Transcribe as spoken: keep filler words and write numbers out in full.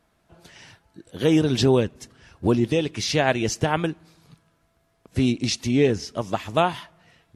غير الجواد. ولذلك الشاعر يستعمل في اجتياز الضحضاح